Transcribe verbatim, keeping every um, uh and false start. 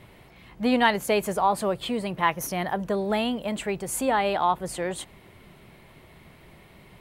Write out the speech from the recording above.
The United States is also accusing Pakistan of delaying entry to C I A officers